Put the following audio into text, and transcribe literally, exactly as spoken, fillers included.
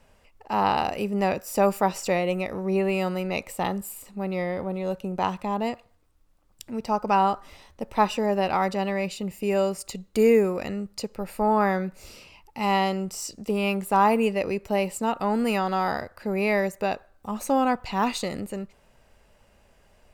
Uh, even though it's so frustrating, it really only makes sense when you're when you're looking back at it. We talk about the pressure that our generation feels to do and to perform, and the anxiety that we place not only on our careers but also on our passions. And